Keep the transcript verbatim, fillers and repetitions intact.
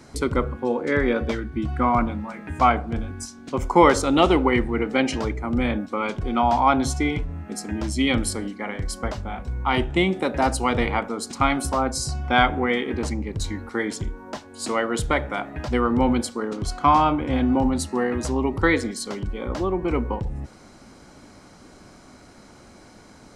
took up the whole area, they would be gone in like five minutes. Of course, another wave would eventually come in, but in all honesty, it's a museum, so you gotta expect that. I think that that's why they have those time slots, that way it doesn't get too crazy. So I respect that. There were moments where it was calm and moments where it was a little crazy, so you get a little bit of both.